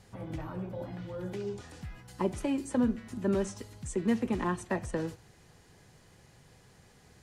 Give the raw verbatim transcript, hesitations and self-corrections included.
and valuable and worthy. I'd say some of the most significant aspects of